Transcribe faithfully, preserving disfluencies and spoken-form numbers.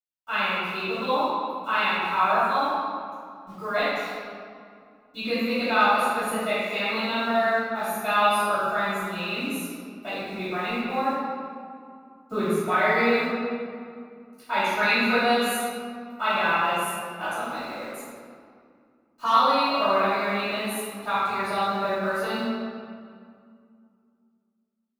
I am capable, I am powerful, grit. You can think about a specific family member, a spouse, or a friend's names that you can be running for, who inspire you. I trained for this. I got this. That's one of my favorites. Holly, or whatever your name is, talk to yourself in the third person.